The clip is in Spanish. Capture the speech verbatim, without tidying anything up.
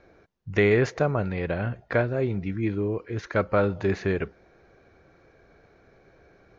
De esta manera, cada individuo es capaz de ser